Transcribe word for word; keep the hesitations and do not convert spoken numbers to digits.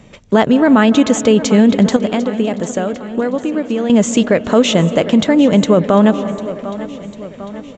Let me remind you to stay tuned until the end of the episode, where we'll be revealing a secret potion that can turn you into a bona fide